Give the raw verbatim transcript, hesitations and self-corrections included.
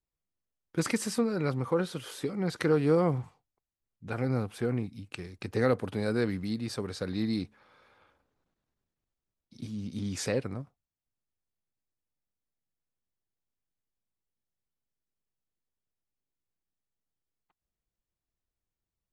Pues que esta es una de las mejores soluciones, creo yo, darle una adopción y, y que, que tenga la oportunidad de vivir y sobresalir y, y, y ser, ¿no?